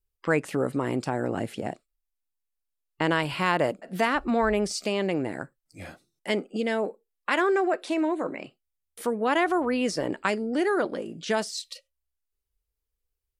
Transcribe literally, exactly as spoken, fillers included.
breakthrough of my entire life yet. And I had it that morning standing there. Yeah. And, you know, I don't know what came over me. For whatever reason, I literally just